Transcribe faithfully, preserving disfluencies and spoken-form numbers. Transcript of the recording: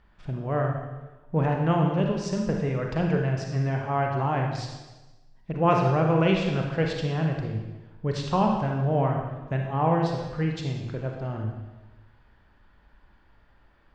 often were, who had known little sympathy or tenderness in their hard lives. It was a revelation of Christianity, which taught them more than hours of preaching could have done.